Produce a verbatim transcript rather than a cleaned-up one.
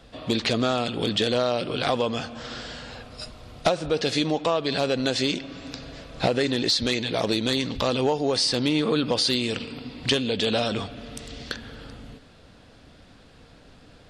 بالكمال والجلال والعظمة، أثبت في مقابل هذا النفي هذين الاسمين العظيمين، قال وهو السميع البصير جل جلاله.